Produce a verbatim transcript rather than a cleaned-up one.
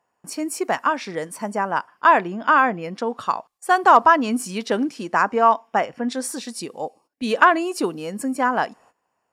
一千七百二十人参加了二零二二年周考，三到八年级整体达标 百分之四十九， 比二零一九年增加了